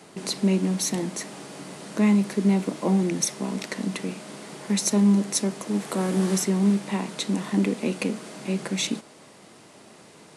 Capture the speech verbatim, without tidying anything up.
It made no sense. Granny could never own this wild country. Her sunlit circle of garden was the only patch in the hundred acre acre she